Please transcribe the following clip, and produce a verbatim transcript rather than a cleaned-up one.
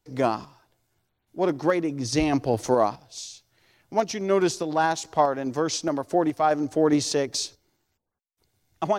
God. What a great example for us. I want you to notice the last part in verse number forty-five and forty-six. I want